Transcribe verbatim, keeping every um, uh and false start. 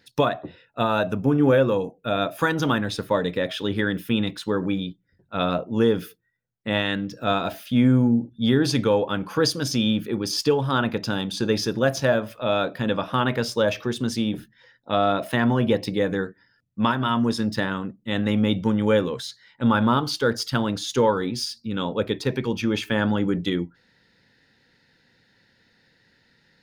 But uh, the buñuelo, uh, friends of mine are Sephardic, actually, here in Phoenix, where we uh, live. And uh, a few years ago on Christmas Eve, it was still Hanukkah time. So they said, let's have uh, kind of a Hanukkah slash Christmas Eve uh, family get together. My mom was in town and they made buñuelos. And my mom starts telling stories, you know, like a typical Jewish family would do.